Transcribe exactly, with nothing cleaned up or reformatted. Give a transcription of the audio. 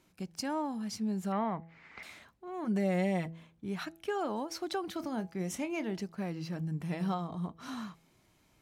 겠죠? 하시면서 어, 네. 이 학교, 소정초등학교의 생일을 축하해 주셨는데요.